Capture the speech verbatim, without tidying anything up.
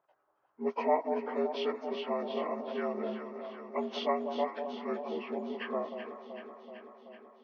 The partner played synthesizer and piano, and sang backing vocals on the track.